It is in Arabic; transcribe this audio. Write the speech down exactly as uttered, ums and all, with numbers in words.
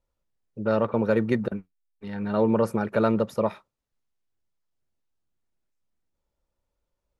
ده رقم غريب جدا. يعني انا اول مره اسمع الكلام ده بصراحه.